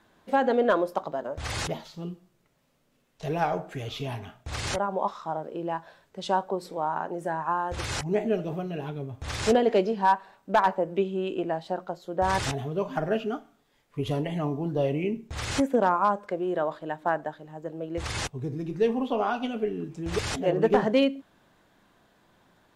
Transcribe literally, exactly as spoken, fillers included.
الاستفادة منها مستقبلا. بيحصل تلاعب في أشياءنا، صراع مؤخرا إلى تشاكس ونزاعات، ونحن اللي قفلنا العقبة. هنالك جهة بعثت به إلى شرق السودان، يعني احنا دوك حرشنا في شان نحن نقول دايرين في صراعات كبيرة وخلافات داخل هذا المجلس، وقد لقيت لي فرصة معاك هنا في التلفزيون، يعني ده تهديد